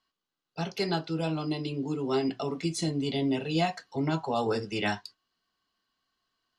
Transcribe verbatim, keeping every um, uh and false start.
Parke natural honen inguruan aurkitzen diren herriak honako hauek dira.